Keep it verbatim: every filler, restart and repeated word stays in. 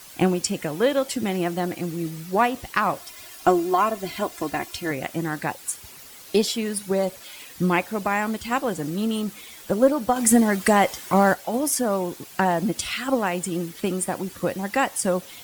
and we take a little too many of them and we wipe out a lot of the helpful bacteria in our guts. Issues with microbiome metabolism, meaning the little bugs in our gut are also uh, metabolizing things that we put in our gut. So